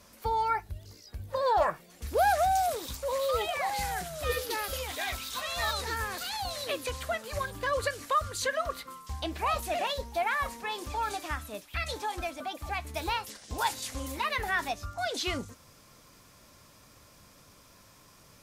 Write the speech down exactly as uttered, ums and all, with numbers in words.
four, four. Woohoo! It's a twenty-one thousand bomb salute. Impressive, eh? They're all spraying formic acid. Anytime there's a big threat to the nest, whoosh, we let them have it. Mind you,